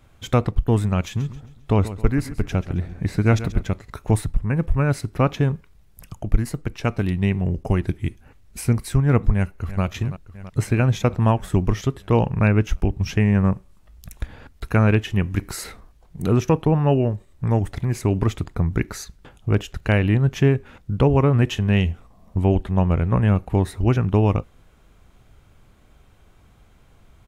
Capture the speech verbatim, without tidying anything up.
нещата по този начин, т.е. преди са печатали и сега ще печатат. Какво се променя? Променя се това, че ако преди са печатали и не е имало кой да ги санкционира по някакъв начин, а сега нещата малко се обръщат и то най-вече по отношение на така наречения брикс. Защото много, много страни се обръщат към брикс. Вече така или иначе, долара не че не е валута номер едно, няма какво да се лъжем, долара